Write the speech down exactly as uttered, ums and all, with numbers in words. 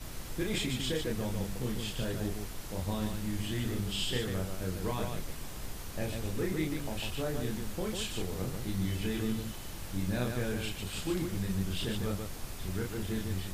Finishing second on the points table behind New Zealand's Sarah O'Reilly. As the leading Australian point scorer in New Zealand, he now goes to Sweden in December to represent his